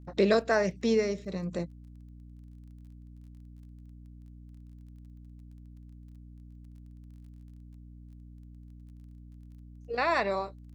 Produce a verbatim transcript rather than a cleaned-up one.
pelota despide diferente. Claro,